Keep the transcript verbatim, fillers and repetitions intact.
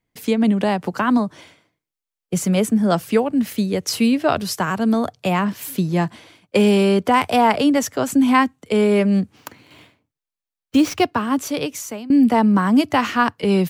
fire minutter af programmet. sms'en hedder fjorten fireogtyve, og du starter med R fire. Øh, der er en, der skriver sådan her... Øh, De skal bare til eksamen. Der er mange, der har øh,